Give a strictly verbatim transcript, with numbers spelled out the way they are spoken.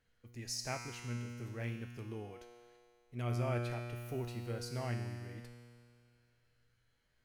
of the establishment of the reign of the Lord. In Isaiah chapter forty verse nine we read,